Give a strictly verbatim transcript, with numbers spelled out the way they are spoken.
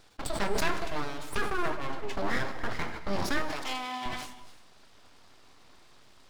특히 남자들은 싸움을 좋아할 것 같고 여자들은